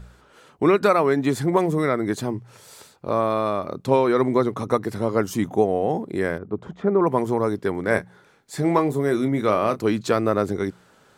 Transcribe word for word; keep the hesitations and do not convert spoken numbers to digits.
오늘따라 왠지 생방송이라는 게 참 어, 더 여러분과 좀 가깝게 다가갈 수 있고, 예, 또 투 채널로 방송을 하기 때문에 생방송의 의미가 더 있지 않나라는 생각이